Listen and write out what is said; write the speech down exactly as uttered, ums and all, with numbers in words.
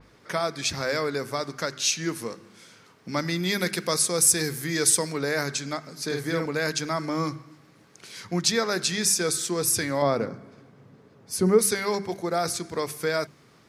Israel é levado cativa. Uma menina que passou a servir a sua mulher, de, servir a mulher de Naamã. Um dia ela disse à sua senhora: se o meu senhor procurasse o profeta,